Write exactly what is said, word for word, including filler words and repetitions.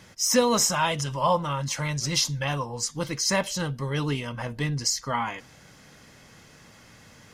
Silicides of all non-transition metals, with exception of beryllium, have been described.